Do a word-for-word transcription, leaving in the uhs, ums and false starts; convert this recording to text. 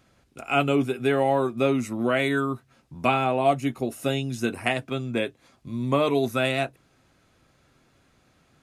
I know that there are those rare biological things that happen that muddle that.